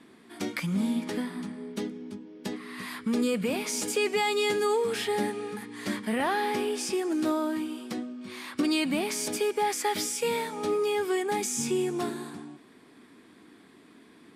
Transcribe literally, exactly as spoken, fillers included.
Книга, мне без тебя не нужен рай земной, мне без тебя совсем невыносимо.